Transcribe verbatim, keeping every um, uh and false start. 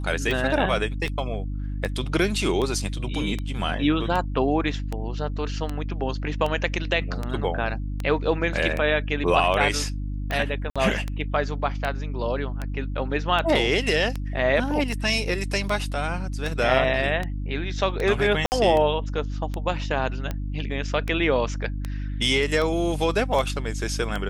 cara. Isso aí foi Né? gravado, aí não tem como. É tudo grandioso, assim, é tudo bonito E, demais. e os Tudo atores, pô, os atores são muito bons, principalmente aquele muito Decano, bom. cara. É o, é o mesmo que É. faz aquele Bastardos. Lawrence. É, Decano Lawrence, que faz o Bastardos Inglórios. Aquele, é o mesmo ator. É ele, é? É, Ah, pô. ele tá em, ele tá em Bastardos, verdade. É, ele só ele Não ganhou só um reconheci. Oscar, só por Bastardos, né? Ele ganhou só aquele Oscar. E ele é o Voldemort também, não sei se você lembra.